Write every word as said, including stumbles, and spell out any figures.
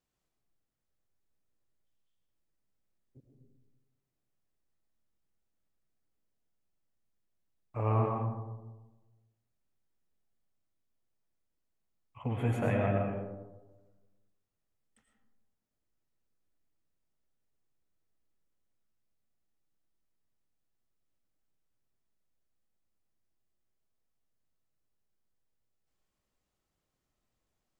خنفسة، ايوه عارف.